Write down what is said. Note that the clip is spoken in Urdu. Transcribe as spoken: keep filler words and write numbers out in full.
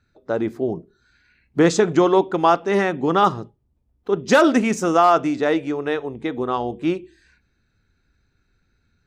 تعریفون، بے شک جو لوگ کماتے ہیں گناہ تو جلد ہی سزا دی جائے گی انہیں ان کے گناہوں کی